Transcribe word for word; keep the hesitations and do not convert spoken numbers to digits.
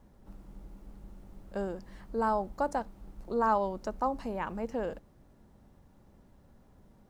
เออเราก็จะเราจะต้องพยายามให้เธอ